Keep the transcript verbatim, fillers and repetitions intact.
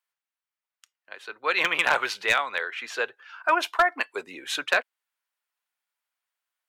I said, what do you mean I was down there? She said, I was pregnant with you, so technically.